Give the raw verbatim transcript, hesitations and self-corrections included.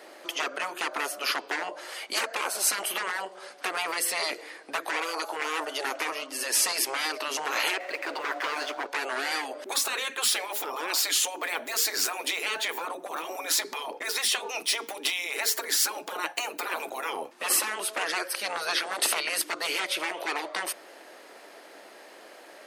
de abril, que é a Praça do Chopin, e a Praça Santos Dumont também vai ser decorada com uma árvore de Natal de dezesseis metros, uma réplica de uma casa de Papai Noel. Gostaria que o senhor falasse sobre a decisão de reativar o Coral Municipal. Existe algum tipo de restrição para entrar no coral? Esse é um dos projetos que nos deixa muito felizes, poder reativar um coral tão